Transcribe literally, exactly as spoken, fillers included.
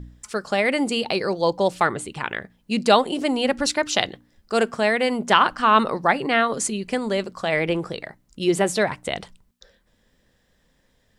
for Claritin D at your local pharmacy counter. You don't even need a prescription. Go to Claritin dot com right now so you can live Claritin Clear. Use as directed.